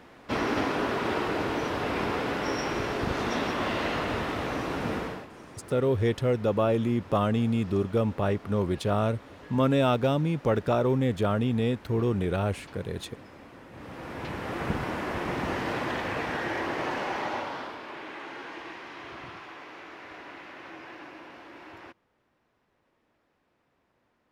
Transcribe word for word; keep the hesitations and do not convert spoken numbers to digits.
સ્તરો હેઠળ દબાયેલી પાણીની દુર્ગમ પાઇપનો વિચાર મને આગામી પડકારોને જાણીને થોડો નિરાશ કરે છે.